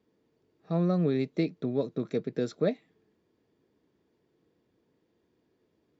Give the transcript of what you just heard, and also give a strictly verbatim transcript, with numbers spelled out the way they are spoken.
how long will it take to walk to Capital Square